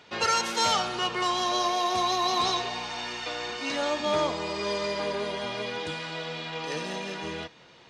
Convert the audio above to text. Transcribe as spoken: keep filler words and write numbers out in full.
Profondo blu, io volo